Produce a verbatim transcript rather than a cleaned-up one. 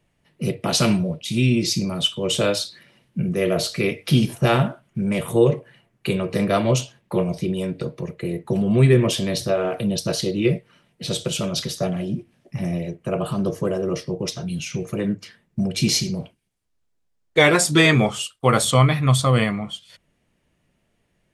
Eh, pasan muchísimas cosas de las que quizá mejor que no tengamos conocimiento, porque como muy vemos en esta, en esta serie, esas personas que están ahí eh, trabajando fuera de los focos también sufren muchísimo. Caras vemos, corazones no sabemos.